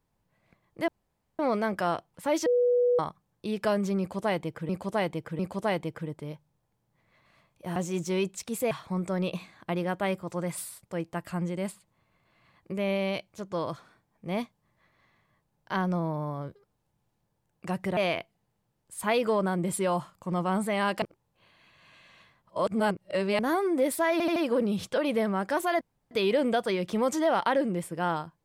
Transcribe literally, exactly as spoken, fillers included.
でもなんか最初はいい感じに答えてくれ答えてくれ答えてくれて、いやじじゅういちき生本当にありがたいことですといった感じです。でちょっとねあのー、学ラ最後なんですよこの番宣アーカイブ。なんで最後に一人で任されているんだという気持ちではあるんですが、